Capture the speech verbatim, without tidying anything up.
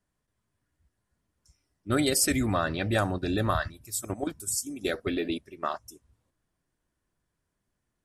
Noi esseri umani abbiamo delle mani che sono molto simili a quelle dei primati.